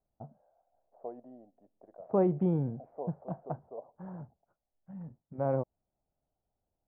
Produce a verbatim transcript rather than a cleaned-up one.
ソイビーンって言ってるから。ソイビーン。そうそうそうそう。なるほど。